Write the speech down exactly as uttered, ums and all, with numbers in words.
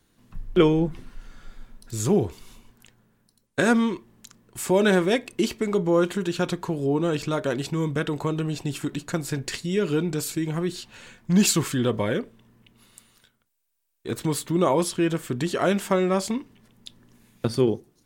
Hallo. So. Ähm, vorne herweg, ich bin gebeutelt, ich hatte Corona, ich lag eigentlich nur im Bett und konnte mich nicht wirklich konzentrieren, deswegen habe ich nicht so viel dabei. Jetzt musst du eine Ausrede für dich einfallen lassen. Ach so.